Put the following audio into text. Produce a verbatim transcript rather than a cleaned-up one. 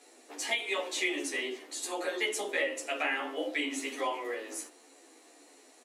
take the opportunity to talk a little bit about what B B C Drama is.